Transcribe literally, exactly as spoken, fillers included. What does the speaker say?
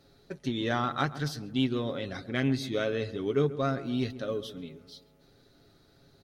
Esta actividad ha trascendido en las grandes ciudades de Europa y Estados Unidos.